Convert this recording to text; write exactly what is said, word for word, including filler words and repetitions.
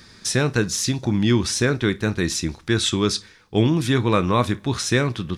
de cinco mil cento e oitenta e cinco pessoas, ou um vírgula nove por cento do